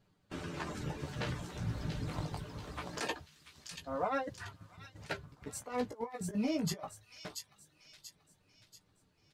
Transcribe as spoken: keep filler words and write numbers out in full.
Alright, it's time to watch the ninjas.